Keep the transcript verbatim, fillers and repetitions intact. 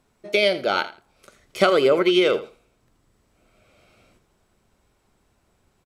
Dan got. Kelly, over to you.